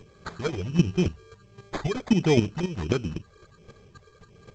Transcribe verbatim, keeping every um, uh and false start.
可人应对，除了注重应有的礼